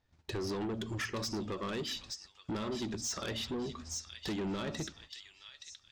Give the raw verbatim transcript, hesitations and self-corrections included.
Der somit umschlossene Bereich nahm die Bezeichnung der United